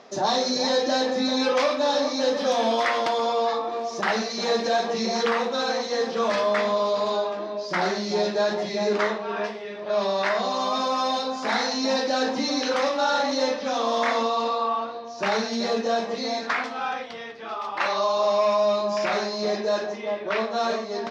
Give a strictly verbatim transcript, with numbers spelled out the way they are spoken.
سيدتي رقية سيدتي رقية سيدتي رقية سيدتي رقية سيدتي سيدتي رقية